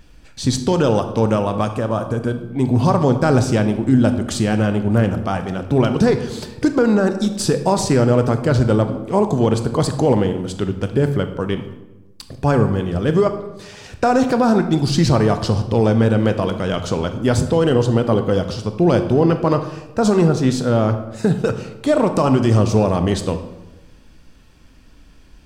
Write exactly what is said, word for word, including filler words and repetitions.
Siis todella, todella väkevää. Et, et, et, niin kuin harvoin tällaisia niin kuin yllätyksiä enää niin kuin näinä päivinä tulee. Mutta hei, nyt mennään itse asiaan ja aletaan käsitellä alkuvuodesta kahdeksankymmentäkolme ilmestynyttä Def Leppardin Pyromania-levyä. Tämä on ehkä vähän nyt niin kuin sisarjakso tolleen meidän Metallica-jaksolle. Ja se toinen osa Metallica-jaksosta tulee tuonnepana. Tässä on ihan siis... Äh, kerrotaan nyt ihan suoraan, mistä on